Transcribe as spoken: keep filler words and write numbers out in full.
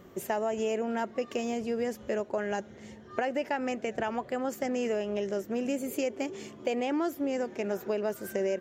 Ha estado ayer unas pequeñas lluvias, pero con la prácticamente tramo que hemos tenido en el dos mil diecisiete, tenemos miedo que nos vuelva a suceder.